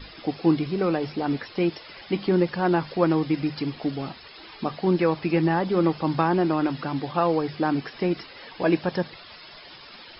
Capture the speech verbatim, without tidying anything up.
huku kundi hilo la Islamic State likionekana kuwa na udhibiti mkubwa. Makundi ya wapiganaji wanaopambana na wanamgambo hao wa Islamic State walipata